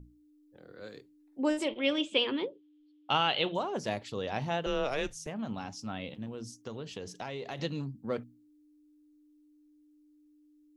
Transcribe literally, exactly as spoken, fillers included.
All right. Was it really salmon? Uh, it was actually. I had uh, I had salmon last night, and it was delicious. I, I didn't rotate